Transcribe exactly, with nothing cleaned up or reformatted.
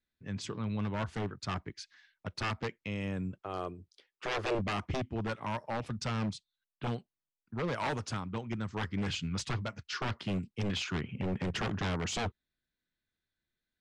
and certainly one of our favorite topics, a topic and um, driven by people that are oftentimes don't, really all the time, don't get enough recognition. Let's talk about the trucking industry and, and truck drivers. So